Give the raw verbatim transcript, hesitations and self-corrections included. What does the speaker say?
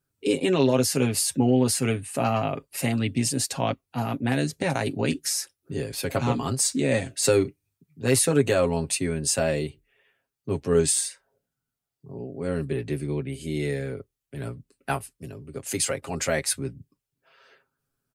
in a lot of sort of smaller sort of uh, family business type uh, matters, about eight weeks. Yeah, so a couple um, of months. Yeah. So they sort of go along to you and say, look, Bruce, well, we're in a bit of difficulty here. You know, our, you know, we've got fixed rate contracts with